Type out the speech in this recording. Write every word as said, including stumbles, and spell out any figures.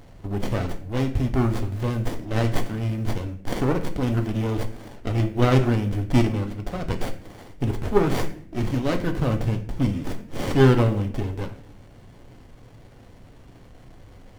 which has white papers, events, live streams, and short explainer videos on a wide range of data management topics. And of course, if you like our content, please share it on LinkedIn.